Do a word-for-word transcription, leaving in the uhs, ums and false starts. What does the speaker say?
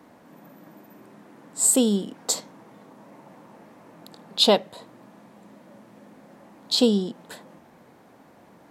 seat, chip, cheap.